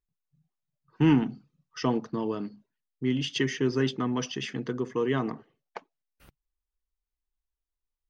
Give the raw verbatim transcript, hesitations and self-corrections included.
Hm, chrząknąłem. Mieliście się zejść na moście świętego Floriana.